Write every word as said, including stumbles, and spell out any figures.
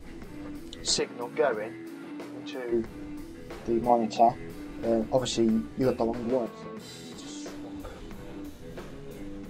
signal going into the monitor. Uh, obviously you got the long wire, so you just swap